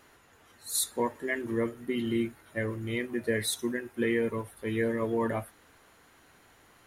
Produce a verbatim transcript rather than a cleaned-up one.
Scotland Rugby League have named their Student Player of the Year award after him.